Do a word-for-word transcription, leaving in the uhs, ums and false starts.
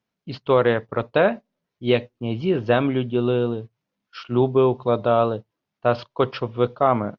Історія про те, як князі землю ділили, шлюби укладали та з кочовиками